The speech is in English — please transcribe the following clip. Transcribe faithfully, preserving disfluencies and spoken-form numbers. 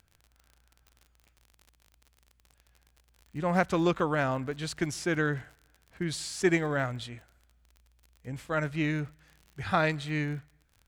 You don't have to look around, but just consider who's sitting around you, in front of you, behind you,